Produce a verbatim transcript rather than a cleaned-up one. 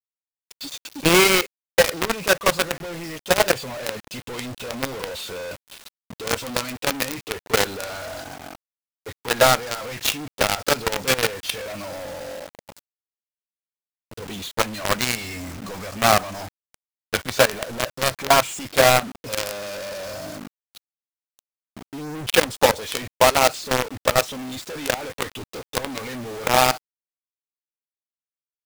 E eh, l'unica cosa che puoi visitare sono, è tipo Intramuros, eh, dove fondamentalmente è, quel, è quell'area recintata dove c'erano, dove gli spagnoli governavano. Per cui sai, la, la, la classica, eh, c'è un spot, c'è il palazzo, il palazzo ministeriale, poi tutto attorno le mura